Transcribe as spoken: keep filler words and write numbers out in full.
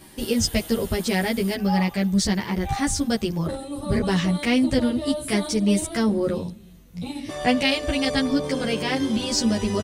Inspektur upacara dengan mengenakan busana adat khas Sumba Timur berbahan kain tenun ikat jenis kawuru. Rangkaian peringatan H U T kemerdekaan di Sumba Timur